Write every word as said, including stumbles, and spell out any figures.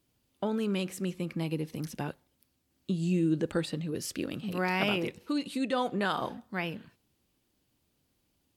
only makes me think negative things about you, the person who is spewing hate. Right. About the, who you don't know. Right.